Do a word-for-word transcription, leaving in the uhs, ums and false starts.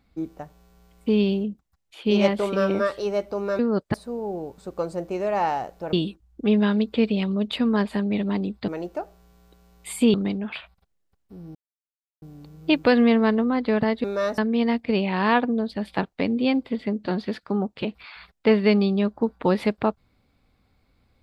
Sí, Y sí, de tu así mamá, es. y de tu mamá, Chuta. su, su consentido era tu Sí, mi mami quería mucho más a mi hermanito. hermanito. Sí, menor. Mm, Y pues mi hermano mayor ayudó Más, también a criarnos, a estar pendientes. Entonces como que desde niño ocupó ese papel.